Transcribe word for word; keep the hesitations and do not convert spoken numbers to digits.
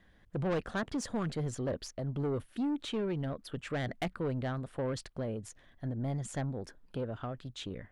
The boy clapped his horn to his lips and blew a few cheery notes which ran echoing down the forest glades, and the men assembled gave a hearty cheer.